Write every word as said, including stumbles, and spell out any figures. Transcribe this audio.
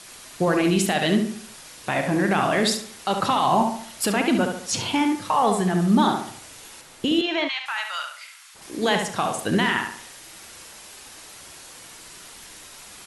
four ninety-seven, five hundred dollars a call. So if I can book ten calls in a month, even if I book less calls than that,